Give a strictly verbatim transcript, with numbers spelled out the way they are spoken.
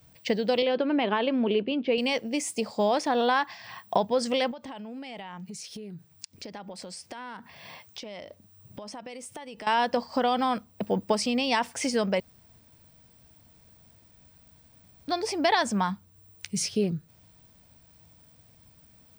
Και τούτο λέω το με μεγάλη μου λύπη και είναι δυστυχώς, αλλά όπως βλέπω τα νούμερα Ισχύει. Και τα ποσοστά και πόσα περιστατικά το χρόνο, πώς είναι η αύξηση των περιστατικών. Αυτό είναι το συμπέρασμα. Ισχύει.